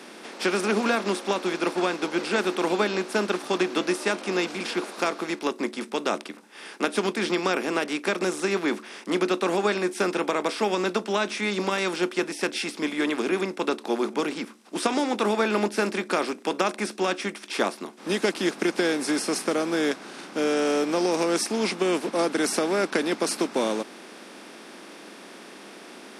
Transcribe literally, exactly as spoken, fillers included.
Через регулярну сплату відрахувань до бюджету торговельний центр входить до десятки найбільших в Харкові платників податків. На цьому тижні мер Геннадій Кернес заявив, нібито торговельний центр Барабашова не доплачує і має вже п'ятдесят шість мільйонів гривень податкових боргів. У самому торговельному центрі кажуть, податки сплачують вчасно. Ніяких претензій зі сторони е, налогової служби в адрес АВЕКа не поступало.